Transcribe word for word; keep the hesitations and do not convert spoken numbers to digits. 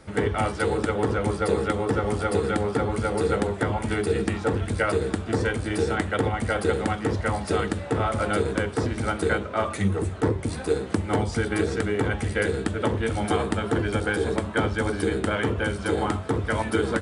V A zéro zéro zéro zéro zéro zéro zéro zéro zéro zéro zéro quarante-deux dix dix certificat dix-sept dix cinq quatre-vingt-quatre quatre-vingt-dix quarante-cinq A neuf F six vingt-quatre A non C B C B un ticket c'est Templier de Montmartre neuf rue des Abeilles soixante-quinze zéro dix-huit Paris T S zéro un quarante-deux